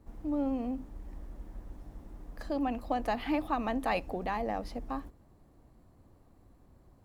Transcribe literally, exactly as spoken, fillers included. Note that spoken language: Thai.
มึงคือมันควรจะให้ความมั่นใจกูได้แล้วใช่ปะ